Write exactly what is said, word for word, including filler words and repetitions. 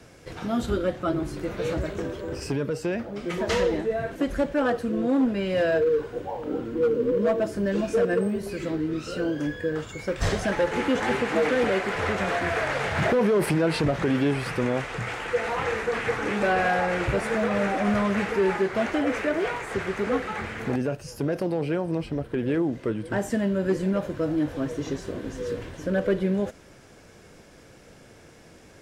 Non, je regrette pas, non, c'était très sympathique. Ça s'est bien passé? Oui, très très bien. Ça fait très peur à tout le monde, mais euh, euh, moi personnellement ça m'amuse ce genre d'émission, donc euh, je trouve ça plutôt sympathique et je trouve que François il a été plutôt gentil. Pourquoi on vient au final chez Marc-Olivier justement? Bah, parce qu'on a envie de, de tenter l'expérience, c'est plutôt bon. Mais les artistes se mettent en danger en venant chez Marc-Olivier ou pas du tout? Ah, si on a une mauvaise humeur, faut pas venir, faut rester chez soi, c'est sûr. Si on n'a pas d'humour,